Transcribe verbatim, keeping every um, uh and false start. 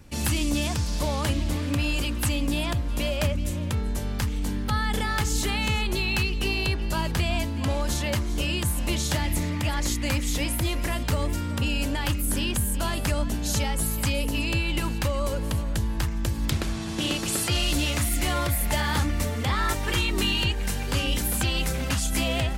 Где нет войн, в мире, где нет бед, поражений и побед может избежать каждый в жизни врагов и найти свое счастье и любовь. И к синим звездам напрямик лети к мечте.